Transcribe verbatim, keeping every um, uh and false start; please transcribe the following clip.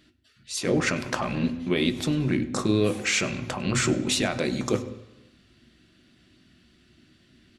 小省藤为棕榈科省藤属下的一个